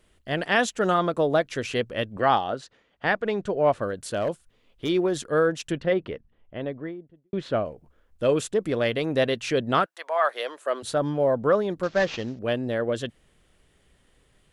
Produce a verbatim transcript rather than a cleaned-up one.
an astronomical lectureship at Graz happening to offer itself, he was urged to take it, and agreed to do so, though stipulating that it should not debar him from some more brilliant profession when there was a